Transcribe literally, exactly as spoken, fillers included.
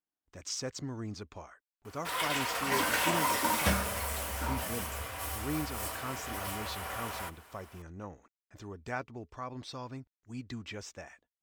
that sets Marines apart. With our fighting spirit, we don't get caught. We win. Marines are the constant our nation counts on to fight the unknown. And through adaptable problem solving, we do just that.